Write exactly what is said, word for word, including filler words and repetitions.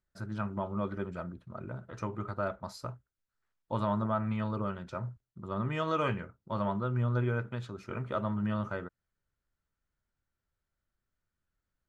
diyeceğim ben bunu öldüremeyeceğim büyük ihtimalle. E, çok büyük hata yapmazsa. O zaman da ben minyonları oynayacağım. O zaman da minyonları oynuyorum. O zaman da minyonları yönetmeye çalışıyorum ki adam da minyonu kaybetsin.